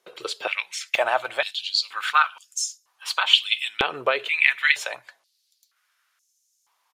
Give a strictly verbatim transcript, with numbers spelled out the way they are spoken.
Tipless pedals can have advantages over flat ones, especially in mountain biking and racing.